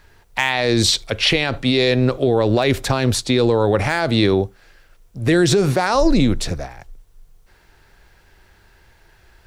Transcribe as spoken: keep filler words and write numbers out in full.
as a champion or a lifetime stealer or what have you, there's a value to that.